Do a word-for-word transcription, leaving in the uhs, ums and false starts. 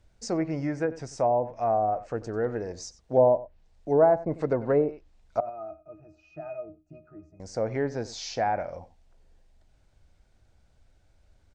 So we can use it to solve uh, for derivatives. Well, we're asking for the rate uh, of his shadow decreasing. So here's his shadow.